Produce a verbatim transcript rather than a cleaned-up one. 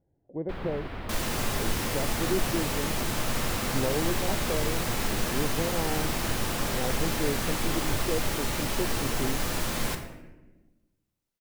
with a coach, accept the decision, slowly got better, as years went on, and I think there's something to be said for consistency.